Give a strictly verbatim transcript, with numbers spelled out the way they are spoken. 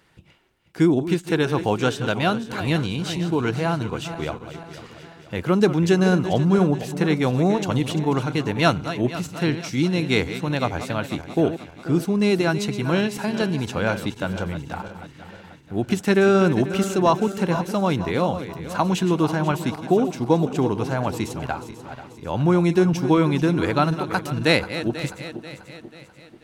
그 오피스텔에서 거주하신다면 당연히 신고를 해야 하는 것이고요. 네, 그런데 문제는 업무용 오피스텔의 경우 전입신고를 하게 되면 오피스텔 주인에게 손해가 발생할 수 있고 그 손해에 대한 책임을 사연자님이 져야 할 수 있다는 점입니다. 오피스텔은 오피스와 호텔의 합성어인데요. 사무실로도 사용할 수 있고 주거 목적으로도 사용할 수 있습니다. 업무용이든 주거용이든 외관은 똑같은데 오피스...